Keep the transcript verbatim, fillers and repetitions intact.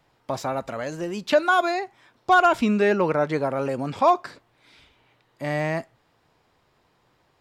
pasar a través de dicha nave para a fin de lograr llegar a Lemon Hawk. Eh,